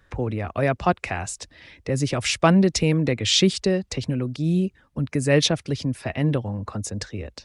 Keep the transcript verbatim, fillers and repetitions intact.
Podia, euer Podcast, der sich auf spannende Themen der Geschichte, Technologie und gesellschaftlichen Veränderungen konzentriert.